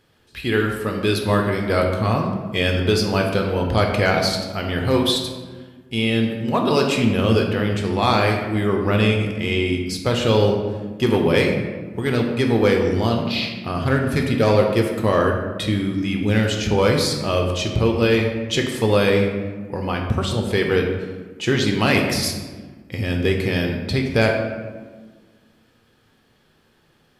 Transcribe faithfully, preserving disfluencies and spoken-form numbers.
Peter from biz marketing dot com and the Biz and Life Done Well podcast. I'm your host, and wanted to let you know that during July we are running a special giveaway. We're going to give away lunch, a one hundred fifty dollars gift card to the winner's choice of Chipotle, Chick-fil-A, or my personal favorite, Jersey Mike's, and they can take that